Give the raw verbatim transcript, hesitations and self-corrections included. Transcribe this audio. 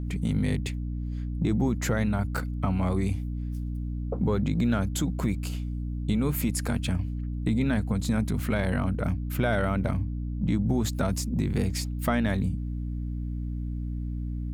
to him head. They both try knock am away, but the Guinea too quick. He no fit catch am. The Guinea continue to fly around am, fly around am. The bull start dey vex. Finally,